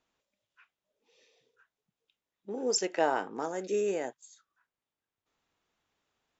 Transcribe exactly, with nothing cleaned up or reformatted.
музыка молодец